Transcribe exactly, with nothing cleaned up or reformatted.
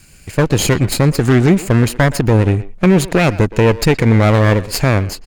He felt a certain sense of relief from responsibility, and was glad that they had taken the matter out of his hands.